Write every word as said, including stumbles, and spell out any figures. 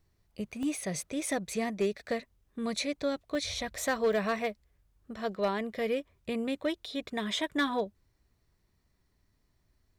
इतनी सस्ती सब्जियां देखकर मुझे तो अब कुछ शक सा हो रहा है। भगवान करे इनमें कोई कीटनाशक न हो।